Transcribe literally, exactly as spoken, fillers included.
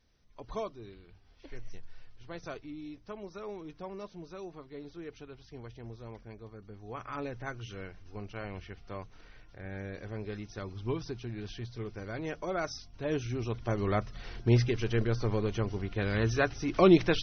obchody. Świetnie. Proszę Państwa, i to muzeum, i tą Noc Muzeów organizuje przede wszystkim właśnie Muzeum Okręgowe B W A, ale także włączają się w to e, ewangelicy augsburscy, czyli wszyscy luteranie oraz też już od paru lat Miejskie Przedsiębiorstwo Wodociągów i Kanalizacji. O nich też